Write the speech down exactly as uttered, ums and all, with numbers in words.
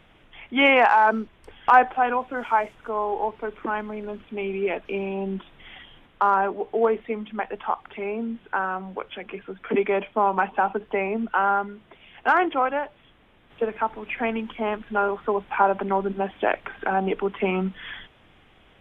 Yeah, um, I played all through high school, also primary and intermediate, and I w- always seemed to make the top teams, um, which I guess was pretty good for my self-esteem. Um, and I enjoyed it. Did a couple of training camps, and I also was part of the Northern Mystics uh, netball team.